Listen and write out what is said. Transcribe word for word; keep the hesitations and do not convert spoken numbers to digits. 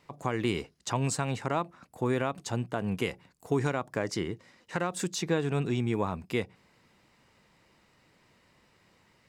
관리, 정상혈압, 고혈압 전 단계, 고혈압까지 혈압 수치가 주는 의미와 함께